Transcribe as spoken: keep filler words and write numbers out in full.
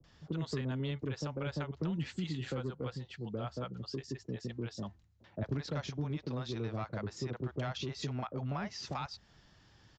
Eu não sei, na minha impressão parece algo tão difícil de fazer o paciente mudar, sabe? Não sei se vocês têm essa impressão. É por isso que eu acho bonito o lance de levar a cabeceira, porque eu acho esse o mais fácil.